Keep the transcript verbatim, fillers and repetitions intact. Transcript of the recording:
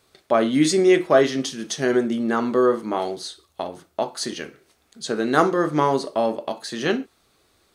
by using the equation to determine the number of moles of oxygen. So the number of moles of oxygen